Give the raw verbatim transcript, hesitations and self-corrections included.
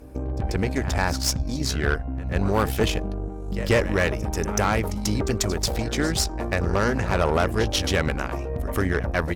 to make your tasks easier and more efficient. Get ready to dive deep into its features and learn how to leverage Gemini for your everyday